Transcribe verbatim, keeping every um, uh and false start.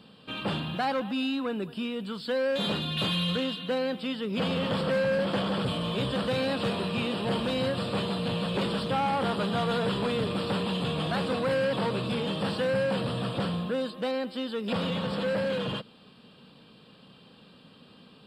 That'll be when the kids will say, this dance is a here to stay. It's a dance that the kids won't miss. It's the start of another quiz. That's a way for the kids to say, this dance is a here to stay.